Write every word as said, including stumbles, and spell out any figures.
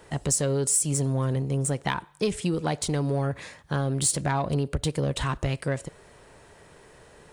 episodes, season one, and things like that. If you would like to know more um, just about any particular topic, or if